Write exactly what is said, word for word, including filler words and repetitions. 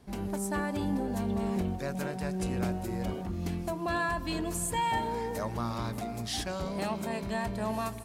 Passarinho na mão, pedra de atiradeira. É uma ave no céu, é uma ave no chão. É um regato, é uma